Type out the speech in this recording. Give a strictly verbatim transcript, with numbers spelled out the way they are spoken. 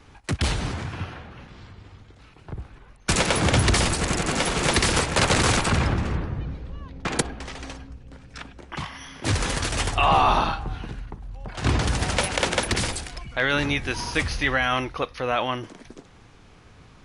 I really need this sixty round clip for that one.